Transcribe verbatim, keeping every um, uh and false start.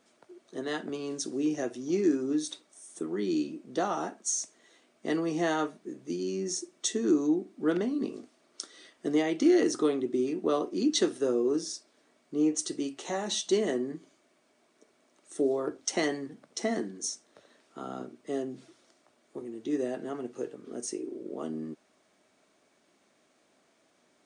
And that means we have used three dots, and we have these two remaining. And the idea is going to be, well, each of those needs to be cashed in for ten tens. Uh, and we're going to do that, and I'm going to put them, let's see, one,